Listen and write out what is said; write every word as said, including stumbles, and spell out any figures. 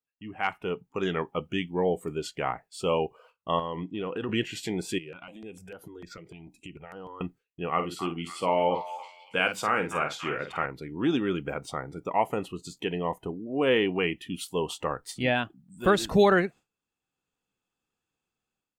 you have to put in a, a big role for this guy. So, um, you know, it'll be interesting to see. I think it's definitely something to keep an eye on. You know, obviously we saw bad signs last year at times, like really, really bad signs. Like the offense was just getting off to way, way too slow starts. Yeah. The, First quarter.